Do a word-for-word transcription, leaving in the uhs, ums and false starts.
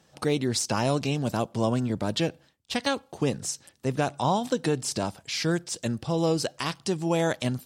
Upgrade your style game without blowing your budget? Check out Quince. They've got all the good stuff, shirts and polos, activewear, and